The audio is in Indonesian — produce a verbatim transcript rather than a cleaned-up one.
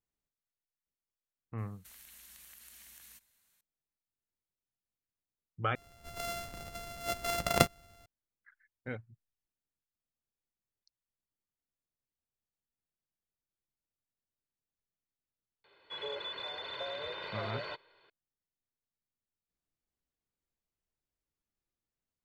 Hmm. Baik. Eh, heeh.